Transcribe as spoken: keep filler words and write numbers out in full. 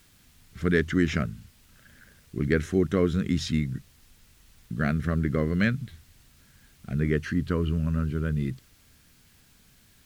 for their tuition will get four thousand E C grant from the government, and they get three thousand one hundred eight